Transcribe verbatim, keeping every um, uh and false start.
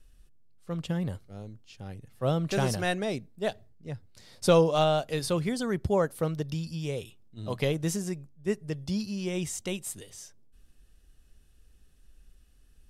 From China. From China. From China. Because it's man-made. Yeah. Yeah. So, uh, so here's a report from the D E A. Mm-hmm. Okay, this is a, the, the D E A states this.